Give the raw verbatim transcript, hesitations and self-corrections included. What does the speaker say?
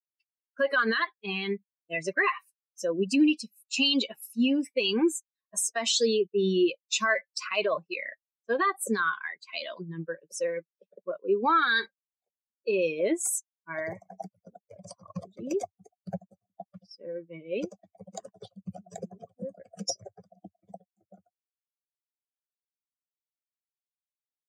Click on that and there's a graph. So we do need to change a few things, especially the chart title here. So that's not our title, number observed. What we want is our pathology survey.